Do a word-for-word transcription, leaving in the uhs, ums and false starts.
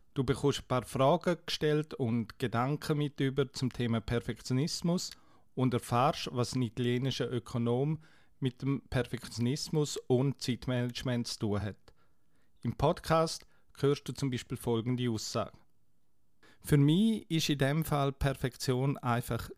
Du bekommst ein paar Fragen gestellt und Gedanken mit über zum Thema Perfektionismus und erfährst, was ein italienischer Ökonom mit dem Perfektionismus und Zeitmanagement zu tun hat. Im Podcast hörst du zum Beispiel folgende Aussage. Für mich ist in diesem Fall Perfektion einfach